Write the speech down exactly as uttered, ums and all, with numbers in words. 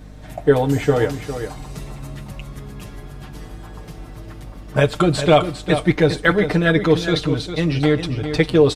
Here, let me show you. Let me show you. That's good stuff. That's good stuff. It's because it's every because Kinetico every system is engineered to meticulous